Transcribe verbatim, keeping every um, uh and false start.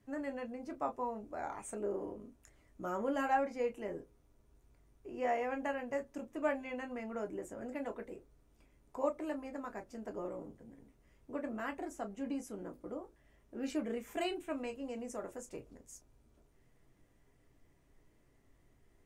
నిన్నటి నుంచి పాపం అసలు మామూలు హడావిడి చేయట్లేదు. ఇక ఏమంటారంటే తృప్తి పడినండి అని మేము కూడా వదిలేసాం. ఎందుకంటే ఒకటి కోర్టుల మీద మాకు అత్యంత గౌరవం ఉంటుందండి. ఇంకోటి మ్యాటర్ సబ్జుడీస్ ఉన్నప్పుడు we should refrain from making any sort of a statements.